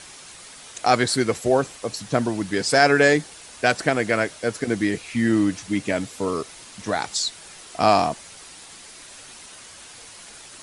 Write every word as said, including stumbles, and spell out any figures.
Obviously, the fourth of September would be a Saturday. That's kind of gonna that's gonna be a huge weekend for drafts. Uh,